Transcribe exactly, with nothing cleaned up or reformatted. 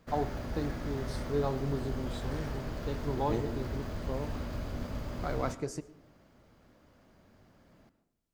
algo que tem que sofrer algumas evoluções, tecnológicas, uhum. do pessoal. Ah, eu acho que assim